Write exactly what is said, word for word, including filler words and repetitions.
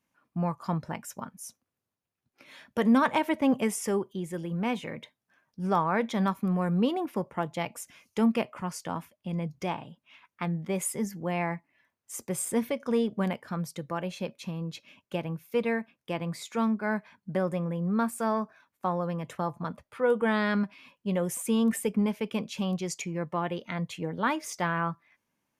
more complex ones. But not everything is so easily measured. Large and often more meaningful projects don't get crossed off in a day. And this is where, specifically when it comes to body shape change, getting fitter, getting stronger, building lean muscle, following a twelve-month program, you know, seeing significant changes to your body and to your lifestyle,